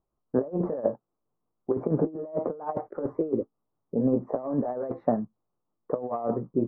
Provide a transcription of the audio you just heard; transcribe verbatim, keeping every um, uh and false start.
Later, we simply let life proceed in its own direction toward its